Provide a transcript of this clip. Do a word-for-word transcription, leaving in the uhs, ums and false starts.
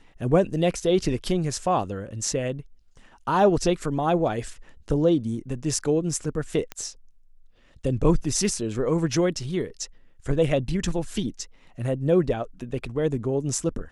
and went the next day to the king his father, and said, I will take for my wife the lady that this golden slipper fits. Then both the sisters were overjoyed to hear it, for they had beautiful feet, and had no doubt that they could wear the golden slipper.